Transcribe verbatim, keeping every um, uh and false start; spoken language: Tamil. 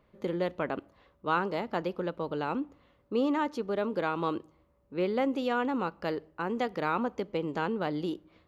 த்ரில்லர் படம். வாங்க கதைக்குள்ளே போகலாம். மீனாட்சிபுரம் கிராமம். வெள்ளந்தியான மக்கள். அந்த கிராமத்து பெண்தான் வள்ளி.